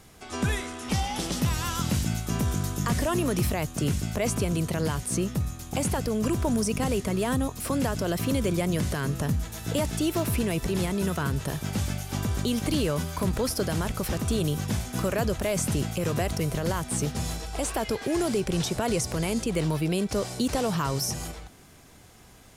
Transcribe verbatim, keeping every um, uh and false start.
Acronimo di Fretti, Presti and Intrallazzi, è stato un gruppo musicale italiano fondato alla fine degli anni Ottanta e attivo fino ai primi anni Novanta. Il trio, composto da Marco Frattini, Corrado Presti e Roberto Intrallazzi, è stato uno dei principali esponenti del movimento Italo House.